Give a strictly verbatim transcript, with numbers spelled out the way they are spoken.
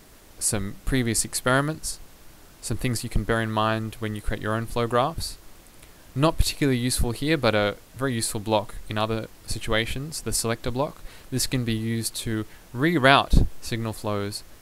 some previous experiments, some things you can bear in mind when you create your own flow graphs. Not particularly useful here, but a very useful block in other situations, the selector block. This can be used to reroute signal flows